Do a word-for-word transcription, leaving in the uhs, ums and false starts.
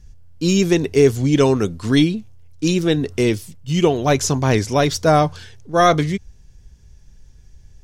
even if we don't agree, even if you don't like somebody's lifestyle, Rob, if you